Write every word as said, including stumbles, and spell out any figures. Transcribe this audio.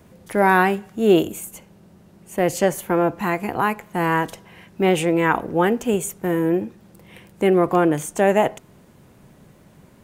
dry yeast. So it's just from a packet like that, measuring out one teaspoon. Then we're going to stir that